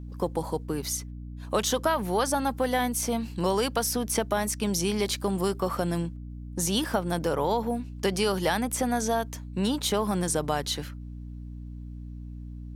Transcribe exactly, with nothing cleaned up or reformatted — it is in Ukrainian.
швидко похопився. От шукав воза на полянці, воли пасуться панським зіллячком викоханим. З'їхав на дорогу, тоді оглянеться назад, нічого не забачив.